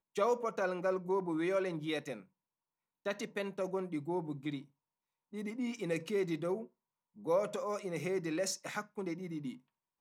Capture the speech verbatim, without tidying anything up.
Cawpotal ngal goobu violet njiyaten. Tati pentagon ɗi goobu giri. Ɗiɗi ɗi ina keedi dow, gooto o ina heedi les e hakkunde ɗiɗi ɗi.